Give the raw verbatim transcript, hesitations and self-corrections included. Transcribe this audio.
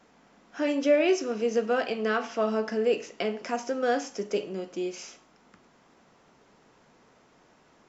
her injuries were visible enough for her colleagues and customers to take notice